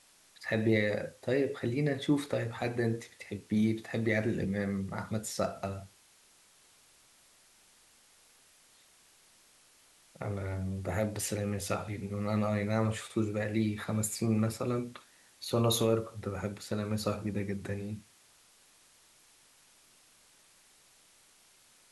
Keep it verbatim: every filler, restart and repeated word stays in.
بتحبي؟ طيب خلينا نشوف. طيب حد انت بتحبيه؟ بتحبي عادل امام، احمد السقا؟ انا بحب سلام يا صاحبي، من انا اي نعم ما شفتوش بقالي خمس سنين مثلا، بس وانا صغير كنت بحب سلام يا صاحبي ده جدا يعني.